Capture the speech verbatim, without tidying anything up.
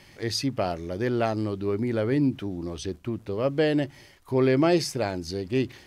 e si parla dell'anno duemilaventuno, se tutto va bene, con le maestranze che